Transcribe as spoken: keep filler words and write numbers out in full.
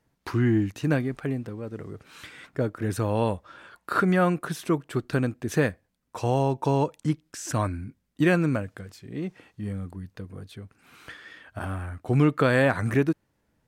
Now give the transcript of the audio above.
불티나게 팔린다고 하더라고요. 그러니까 그래서 크면 클수록 좋다는 뜻의 거거익선이라는 말까지 유행하고 있다고 하죠. 아, 고물가에 안 그래도